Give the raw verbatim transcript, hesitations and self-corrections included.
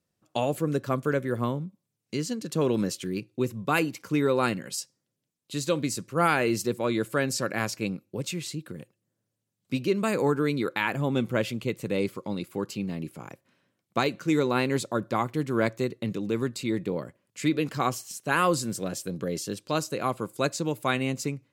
all from the comfort of your home, isn't a total mystery with Byte clear aligners. Just don't be surprised if all your friends start asking, what's your secret? Begin by ordering your at-home impression kit today for only fourteen ninety-five dollars. Byte clear aligners are doctor-directed and delivered to your door. Treatment costs thousands less than braces, plus they offer flexible financing